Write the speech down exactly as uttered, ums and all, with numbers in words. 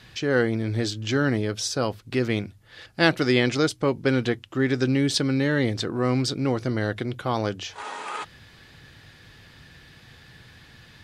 sharing in his journey of self-giving. After the Angelus, Pope Benedict greeted the new seminarians at Rome's North American College.